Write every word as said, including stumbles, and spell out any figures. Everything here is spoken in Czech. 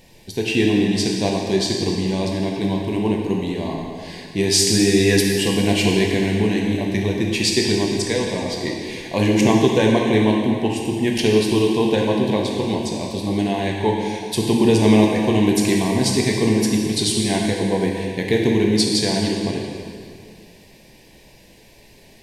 Stačí jenom lidí se ptát na to, jestli probíhá změna klimatu nebo neprobíhá, jestli je způsobena člověkem nebo není a tyhle ty čistě klimatické otázky. Ale že už nám to téma klimatu postupně přerostlo do toho tématu transformace. A to znamená, jako, co to bude znamenat ekonomicky. Máme z těch ekonomických procesů nějaké obavy, jaké to bude mít sociální dopady.